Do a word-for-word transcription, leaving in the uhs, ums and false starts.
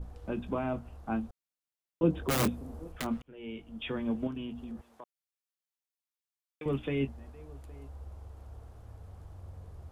as well, and good scores from play, ensuring a one eighteen. They will face